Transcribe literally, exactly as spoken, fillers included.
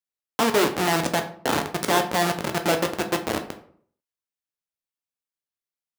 Always announce that that the job bonus is a level position.